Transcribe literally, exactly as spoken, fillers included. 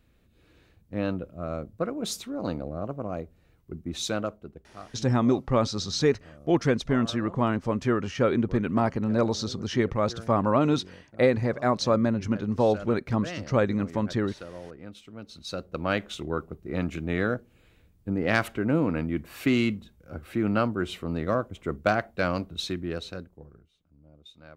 And, uh, but it was thrilling, a lot of it. I would be sent up to the... As to how milk prices are set, more transparency requiring Fonterra to show independent market analysis of the share price to farmer owners and have outside management involved when it comes to trading in Fonterra. Set all the instruments and set the mics to work with the engineer in the afternoon, and you'd feed a few numbers from the orchestra back down to C B S headquarters in Madison Avenue.